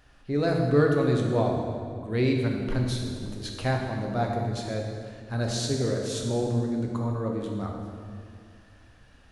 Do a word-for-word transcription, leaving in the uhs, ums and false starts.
He left Bert on his wall, grave and pensive, with his cap on the back of his head and a cigarette smouldering in the corner of his mouth.